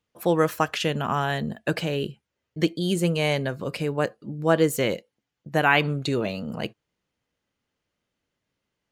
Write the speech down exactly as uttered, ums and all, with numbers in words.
full reflection on, okay, the easing in of, okay, what what is it that I'm doing? Like,